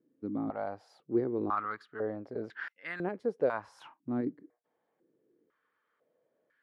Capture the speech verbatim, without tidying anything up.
about us. We have a lot of experiences, and not just us. Like